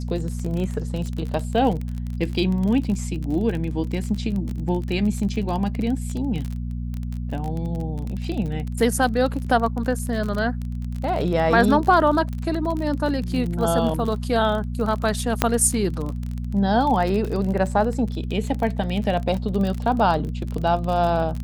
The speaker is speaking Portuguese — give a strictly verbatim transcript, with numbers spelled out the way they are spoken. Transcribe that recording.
coisas sinistras sem explicação, eu fiquei muito insegura, me voltei a sentir, voltei a me sentir igual uma criancinha. Então, enfim, né? Sem saber o que estava acontecendo, né? É, e aí... Mas não parou naquele momento ali que, que você me falou que, a, que o rapaz tinha falecido. Não, aí o engraçado assim que esse apartamento era perto do meu trabalho, tipo, dava